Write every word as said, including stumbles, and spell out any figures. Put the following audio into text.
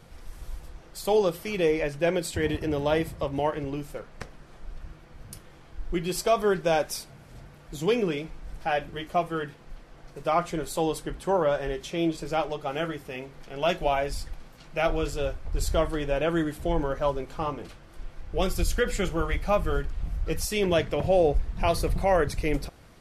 Sola fide as demonstrated in the life of Martin Luther. We discovered that Zwingli had recovered the doctrine of sola scriptura, and it changed his outlook on everything. And likewise, that was a discovery that every reformer held in common. Once the scriptures were recovered, it seemed like the whole house of cards came to